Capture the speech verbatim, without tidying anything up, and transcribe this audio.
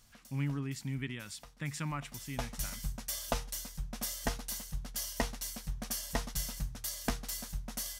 when we release new videos. Thanks so much. We'll see you next time.